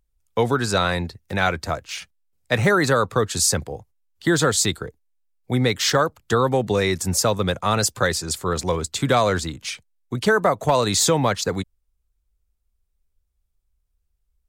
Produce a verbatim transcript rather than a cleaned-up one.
Overdesigned and out of touch. At Harry's, our approach is simple. Here's our secret. We make sharp, durable blades and sell them at honest prices for as low as two dollars each. We care about quality so much that we